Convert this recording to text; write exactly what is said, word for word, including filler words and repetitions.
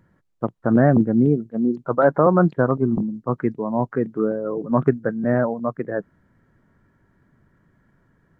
طب تمام، جميل جميل. طب طالما انت راجل منتقد وناقد و- وناقد بناء وناقد